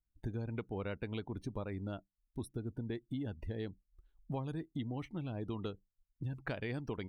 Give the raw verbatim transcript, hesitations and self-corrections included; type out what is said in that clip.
എഴുത്തുകാരന്റെ പോരാട്ടങ്ങളെക്കുറിച്ച് പറയുന്ന പുസ്തകത്തിന്റെ ഈ അധ്യായം വളരെ ഇമോഷണൽ ആയതോണ്ട് ഞാൻ കരയാൻ തുടങ്ങി.